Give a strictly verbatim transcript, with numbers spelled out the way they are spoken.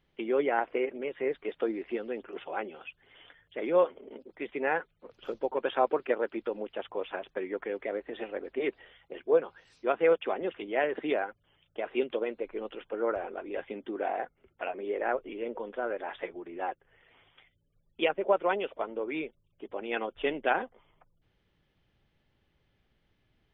Y yo ya hace meses que estoy diciendo, incluso años. O sea, yo, Cristina, soy poco pesado porque repito muchas cosas, pero yo creo que a veces es repetir, es bueno. Yo hace ocho años que ya decía que a ciento veinte kilómetros por hora la vía cintura para mí era ir en contra de la seguridad. Y hace cuatro años, cuando vi que ponían ochenta,